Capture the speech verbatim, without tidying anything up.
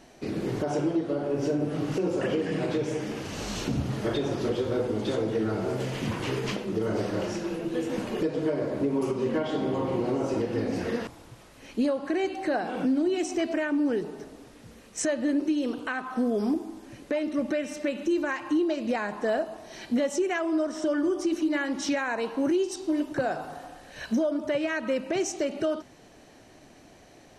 Ca să nu ne să să acest, acest, această societate comercială de la, de la necaz. Pentru că ne vor judeca și ne vor condamna să detenție. Eu cred că nu este prea mult să gândim acum, pentru perspectiva imediată, găsirea unor soluții financiare cu riscul că vom tăia de peste tot